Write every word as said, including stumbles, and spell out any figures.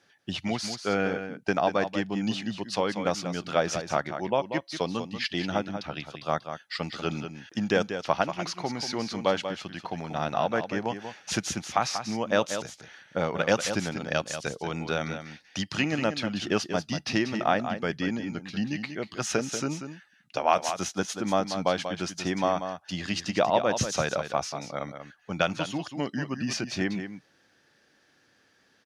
Ich muss äh, den Arbeitgeber nicht überzeugen, dass er mir dreißig Tage Urlaub gibt, sondern die stehen halt im Tarifvertrag schon drin. In der Verhandlungskommission zum Beispiel für die kommunalen Arbeitgeber sitzen fast nur Ärzte äh, oder Ärztinnen und Ärzte. Und ähm, die bringen natürlich erstmal die Themen ein, die bei denen in der Klinik äh, präsent sind. Da war es das letzte Mal zum Beispiel das Thema die richtige Arbeitszeiterfassung. Und dann versucht man über diese Themen